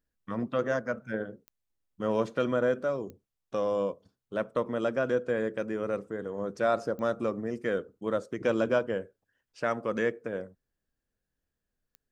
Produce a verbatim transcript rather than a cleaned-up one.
हम तो क्या करते हैं, मैं हॉस्टल में रहता हूँ, तो लैपटॉप में लगा देते हैं एक आधी हॉरर फिल्म, वो चार से पांच लोग मिलके पूरा स्पीकर लगा के शाम को देखते हैं।